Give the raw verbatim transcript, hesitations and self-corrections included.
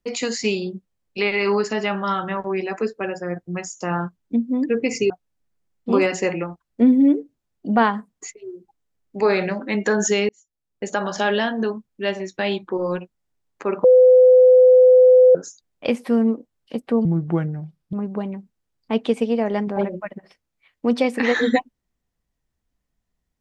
De hecho, sí, le debo esa llamada a mi abuela pues para saber cómo está. Ujú, Creo que sí, voy a ¿listo? hacerlo. Ujú, va. Sí. Bueno, entonces estamos hablando. Gracias, Pai, por, por... Estuvo, estuvo muy bueno, muy bueno. Hay que seguir hablando de Bueno. recuerdos. Muchas gracias.